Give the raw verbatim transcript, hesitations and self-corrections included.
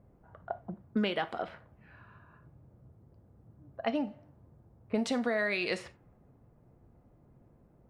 made up of? I think contemporary is